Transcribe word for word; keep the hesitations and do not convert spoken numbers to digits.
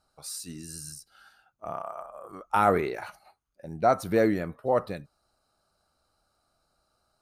uh, area. And that's very important.